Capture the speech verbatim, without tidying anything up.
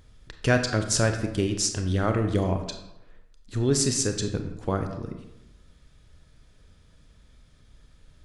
Get outside the gates and the outer yard, Ulysses said to them quietly.